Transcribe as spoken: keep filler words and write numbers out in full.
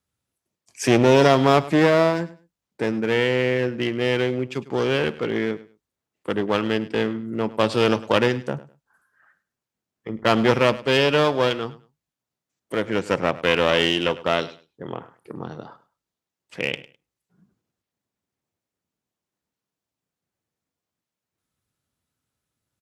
Siendo de la mafia, tendré el dinero y mucho poder, pero, pero igualmente no paso de los cuarenta. En cambio, rapero, bueno, prefiero ser rapero ahí local. ¿Qué más? ¿Qué más da? Sí.